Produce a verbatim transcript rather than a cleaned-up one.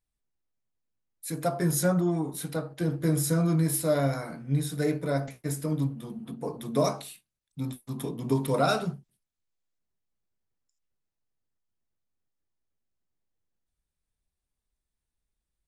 Você está pensando, você tá te- pensando nessa, nisso daí para a questão do, do, do, do doc, do, do, do doutorado?